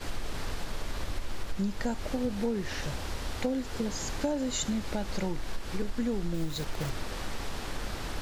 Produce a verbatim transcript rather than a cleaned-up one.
Никакой больше, только сказочный патруль. Люблю музыку.